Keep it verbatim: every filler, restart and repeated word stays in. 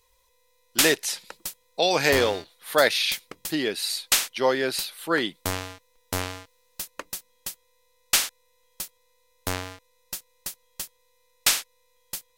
Lit. All hail, fresh, pious, joyous, free.